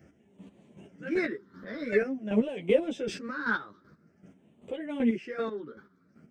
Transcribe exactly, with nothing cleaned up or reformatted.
Look at it. There you go. Now look, give us a smile. Put it on your shoulder.